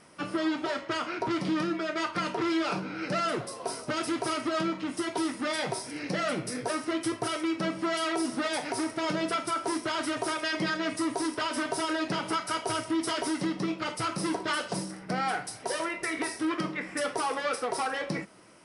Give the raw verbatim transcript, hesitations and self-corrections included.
Sem botar pique o menor capinha. Ei, pode fazer o que cê quiser. Ei, eu sei que pra mim você é um Zé. Não falei da sua cidade, essa não é minha necessidade. Eu falei da sua capacidade de ter capacidade. É, eu entendi tudo que cê falou, só falei que